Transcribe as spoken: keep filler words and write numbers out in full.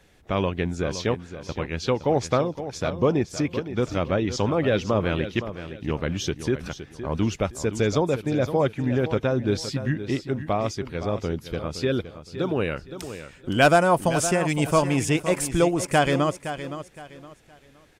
par l'organisation. Sa progression constante, sa bonne éthique de travail et son engagement envers l'équipe lui ont valu ce titre. En douze parties cette saison, Daphné Lafont a cumulé un total de six buts et une passe et présente un différentiel de moins un. La valeur foncière uniformisée explose carrément.